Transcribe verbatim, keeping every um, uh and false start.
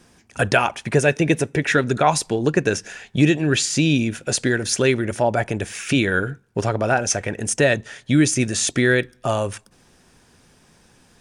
adopt, because I think it's a picture of the gospel. Look at this. You didn't receive a spirit of slavery to fall back into fear. We'll talk about that in a second. Instead, you received the spirit of